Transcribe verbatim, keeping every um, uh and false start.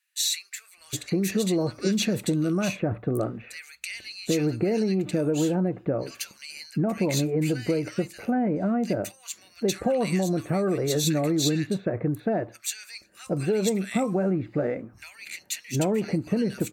seemed to have lost interest in the match after lunch. They were regaling each other with anecdotes, not only in the breaks of play either. They pause momentarily as Norrie wins the second set, observing how well he's playing. Norrie continues to